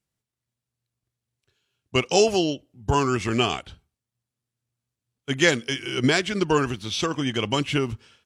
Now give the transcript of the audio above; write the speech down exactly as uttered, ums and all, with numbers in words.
But oval burners are not. Again, imagine the burner. If it's a circle, you got a bunch of